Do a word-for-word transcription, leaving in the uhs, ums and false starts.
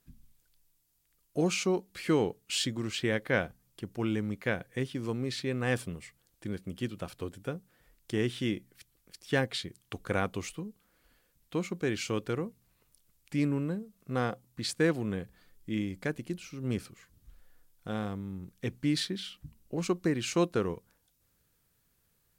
όσο πιο συγκρουσιακά και πολεμικά έχει δομήσει ένα έθνος την εθνική του ταυτότητα και έχει φτιάξει το κράτος του, τόσο περισσότερο τείνουν να πιστεύουν οι κάτοικοι τους στους μύθους. Α, επίσης, όσο περισσότερο